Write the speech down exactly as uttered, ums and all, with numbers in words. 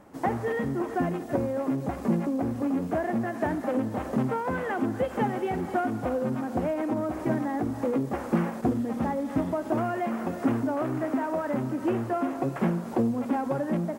Ese de tu caripeo, tu juicio resaltante, con la música de viento, todo es más emocionante. Un mezcal y su pozole, son de sabor exquisito, como sabor de este